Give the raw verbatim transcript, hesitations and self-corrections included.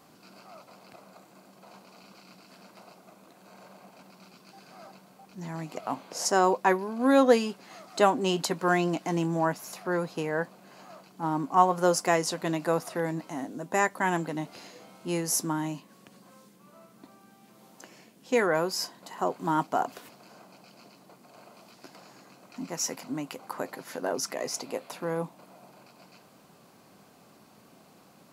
There we go. So I really don't need to bring any more through here. Um, all of those guys are going to go through, and in the background I'm going to use my heroes to help mop up. I guess I could make it quicker for those guys to get through.